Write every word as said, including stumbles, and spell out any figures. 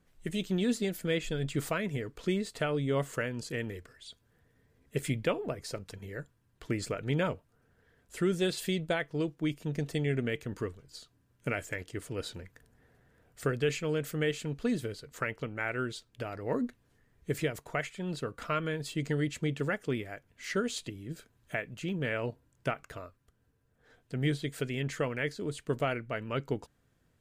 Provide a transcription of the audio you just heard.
If you can use the information that you find here, please tell your friends and neighbors. If you don't like something here, please let me know. Through this feedback loop, we can continue to make improvements. And I thank you for listening. For additional information, please visit franklin matters dot org. If you have questions or comments, you can reach me directly at suresteve at gmail dot com. The music for the intro and exit was provided by Michael.